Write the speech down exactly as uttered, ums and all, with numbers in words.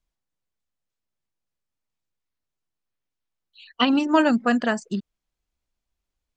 Ahí mismo lo encuentras y